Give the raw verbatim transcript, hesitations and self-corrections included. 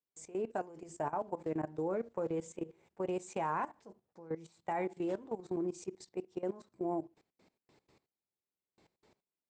e valorizar o governador por esse, por esse ato, por estar vendo os municípios pequenos com